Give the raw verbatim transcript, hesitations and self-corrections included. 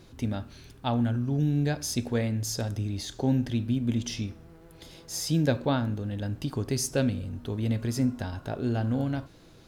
ha una lunga sequenza di riscontri biblici, sin da quando nell'Antico Testamento viene presentata la nona